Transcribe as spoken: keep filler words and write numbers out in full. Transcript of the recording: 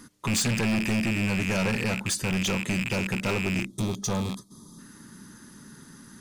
consente agli utenti di navigare e acquistare giochi dal catalogo di Electronic